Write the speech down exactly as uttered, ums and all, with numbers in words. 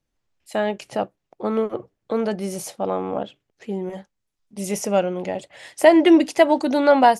Sen kitap. Onu, onun da dizisi falan var. Filmi. Dizisi var onun gerçi. Sen dün bir kitap okuduğundan bahset.